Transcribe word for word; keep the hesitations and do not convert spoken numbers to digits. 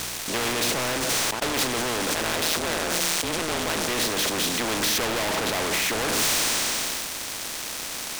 during this time, I was in the room, and I swear, even though my business was doing so well because I was short,